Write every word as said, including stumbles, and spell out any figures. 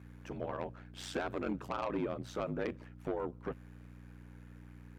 tomorrow, seven and cloudy on Sunday for